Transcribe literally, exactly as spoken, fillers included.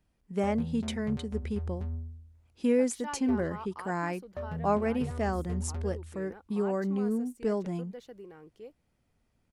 Then he turned to the people. "Here's the timber," he cried, "already felled and split for your new building."